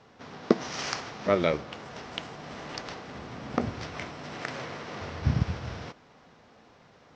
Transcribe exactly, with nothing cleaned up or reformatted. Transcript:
Al lado.